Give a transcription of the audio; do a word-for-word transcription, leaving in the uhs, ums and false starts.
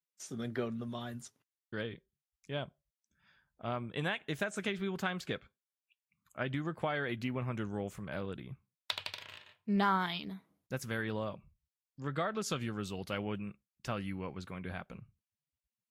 and then go to the mines. Great. Yeah. Um, in that, if that's the case, we will time skip. I do require a D one hundred roll from Elodie. Nine. That's very low. Regardless of your result, I wouldn't tell you what was going to happen.